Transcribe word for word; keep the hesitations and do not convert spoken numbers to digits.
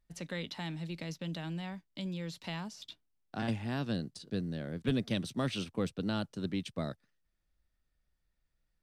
It's a great time. Have you guys been down there in years past? I haven't been there. I've been to Campus Martius, of course, but not to the beach bar.